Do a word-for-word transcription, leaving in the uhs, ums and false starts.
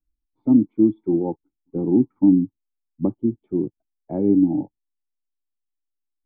Some choose to walk the route from Buckey to Aviemore.